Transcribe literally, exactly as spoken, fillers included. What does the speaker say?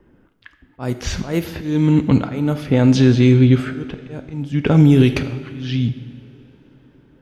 Bei zwei Filmen und einer Fernsehserie führte er in Südamerika Regie.